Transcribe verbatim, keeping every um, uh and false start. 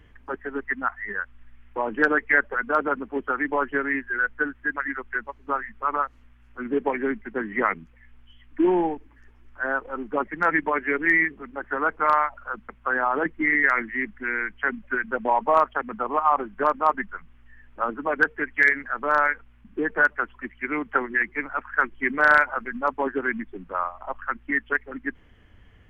فكذا الناحيه باجره كتعداد النفوس في باجري ثلاث سنين في فتره صار في باجري تتجان دو القاتنا في باجري مسألة الطيارة عجيب كنت دبابات كنت مدرعة رجال نابتا لازم أدستر كين أبا بيتا تسقيف كيرو توهيكين أفخل كما أبنا باجري مثل دا أفخل كي تشكل